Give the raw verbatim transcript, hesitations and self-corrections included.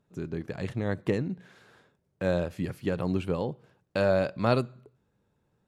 de, dat ik de eigenaar ken. Uh, via via dan dus wel. Uh, maar dat,